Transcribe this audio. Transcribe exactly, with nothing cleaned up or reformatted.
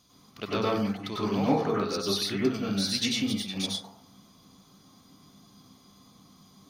прадавню культуру Новгорода за абсолютною насиченістю мозку.